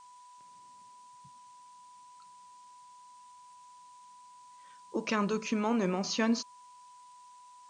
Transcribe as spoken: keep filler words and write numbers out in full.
Aucun document ne mentionne